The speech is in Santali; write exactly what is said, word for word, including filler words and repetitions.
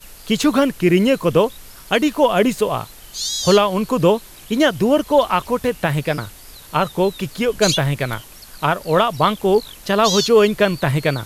ᱠᱤᱪᱷᱩᱜᱟᱱ ᱠᱤᱨᱤᱧᱤᱭᱟᱹ ᱠᱚᱫᱚ ᱟᱹᱰᱤ ᱠᱚ ᱟᱹᱲᱤᱥᱚᱜᱼᱟ ᱾ ᱦᱚᱞᱟ ᱩᱱᱠᱩ ᱫᱚ ᱤᱧᱟᱹᱜ ᱫᱩᱣᱟᱹᱨ ᱠᱚ ᱟᱠᱚᱴ ᱮᱫ ᱛᱟᱦᱮᱸ ᱠᱟᱱᱟ ᱟᱨ ᱠᱚ ᱠᱤᱠᱭᱟᱹᱜ ᱠᱟᱱ ᱛᱟᱦᱮᱸ ᱠᱟᱱᱟ ᱟᱨ ᱚᱲᱟᱜ ᱵᱟᱝ ᱠᱚ ᱪᱟᱞᱟᱣ ᱦᱚᱪᱚ ᱟᱹᱧ ᱠᱟᱱ ᱛᱟᱦᱮᱸ ᱠᱟᱱᱟ ᱾